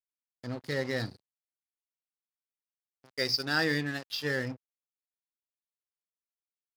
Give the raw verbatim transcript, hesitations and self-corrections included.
And okay again. Okay, so now your internet sharing.